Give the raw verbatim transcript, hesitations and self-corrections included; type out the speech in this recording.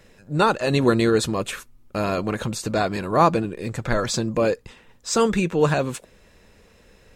not anywhere near as much uh, when it comes to Batman and Robin in, in comparison, but some people have